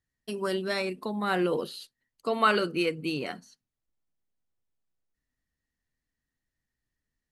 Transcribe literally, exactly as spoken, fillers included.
y vuelve a ir como a los, como a los diez días.